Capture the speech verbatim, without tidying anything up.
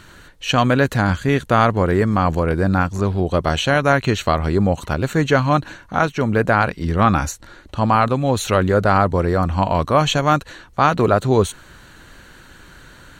شامل تحقیق درباره موارد نقض حقوق بشر در کشورهای مختلف جهان از جمله در ایران است تا مردم استرالیا درباره آنها آگاه شوند و دولت استرالیا